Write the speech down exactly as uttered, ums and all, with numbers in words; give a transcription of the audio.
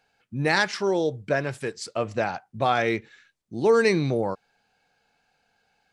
natural benefits of that by learning more.